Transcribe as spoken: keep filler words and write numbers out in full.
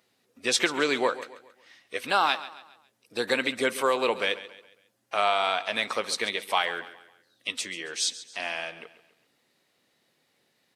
this could really work. If not, they're going to be good for a little bit, uh, and then Cliff is going to get fired in two years, and